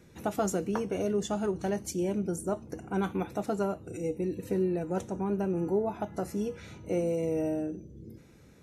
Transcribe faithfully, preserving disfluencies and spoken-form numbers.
محتفظه بيه بقاله شهر وثلاث ايام بالظبط. انا محتفظه في البرطمان ده من جوه، حاطه فيه